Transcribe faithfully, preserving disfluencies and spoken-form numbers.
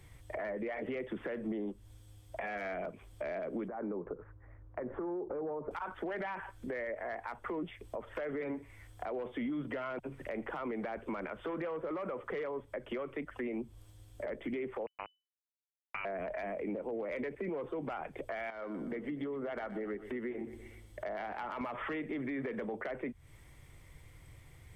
uh, they are here to send me uh, uh, without notice. And so it was asked whether the uh, approach of serving uh, was to use guns and come in that manner. So there was a lot of chaos, a chaotic scene uh, today for uh, uh, in the whole way. And the scene was so bad. Um, the videos that I've been receiving, uh, I'm afraid if this is the democratic